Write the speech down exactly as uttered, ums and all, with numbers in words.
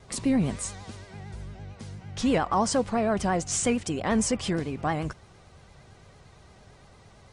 experience. Kia also prioritized safety and security by including